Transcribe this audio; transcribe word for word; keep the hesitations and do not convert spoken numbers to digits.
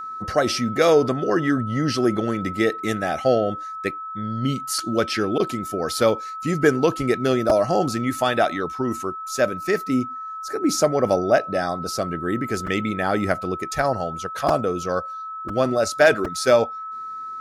price you go, the more you're usually going to get in that home that meets what you're looking for. So if you've been looking at million dollar homes and you find out you're approved for seven fifty, it's going to be somewhat of a letdown to some degree, because maybe now you have to look at townhomes or condos or one less bedroom. So